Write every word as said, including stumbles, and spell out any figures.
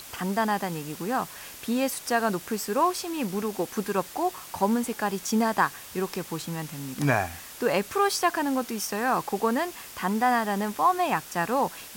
단단하다는 얘기고요. B의 숫자가 높을수록 심이 무르고 부드럽고 검은 색깔이 진하다. 이렇게 보시면 됩니다. 네. 또 F로 시작하는 것도 있어요. 그거는 단단하다는 펌의 약자로